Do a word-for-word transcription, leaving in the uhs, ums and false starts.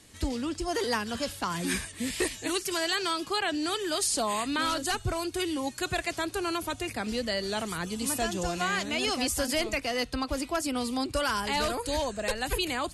Tu l'ultimo dell'anno che fai? L'ultimo dell'anno ancora non lo so, ma no, ho già pronto il look, perché tanto non ho fatto il cambio dell'armadio di ma stagione. Ma io ho visto tanto... gente che ha detto ma quasi quasi non smonto l'albero. È ottobre, alla fine è ottobre.